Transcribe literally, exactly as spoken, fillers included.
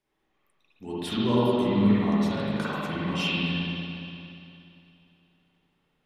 Wozu auch immer man seine Kaffeemaschine.